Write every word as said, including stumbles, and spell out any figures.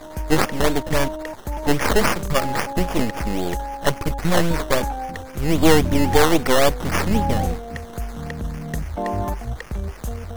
This command account insists upon speaking to you and pretends that you, you're, you're very glad to see him.